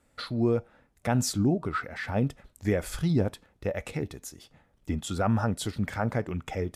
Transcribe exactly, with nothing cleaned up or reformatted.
Schuhe ganz logisch erscheint, wer friert, der erkältet sich. Den Zusammenhang zwischen Krankheit und Kälte